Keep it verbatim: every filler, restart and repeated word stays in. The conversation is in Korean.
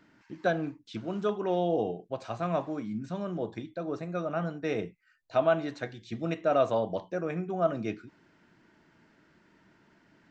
일단 기본적으로 뭐 자상하고 인성은 뭐 돼 있다고 생각은 하는데 다만 이제 자기 기분에 따라서 멋대로 행동하는 게 그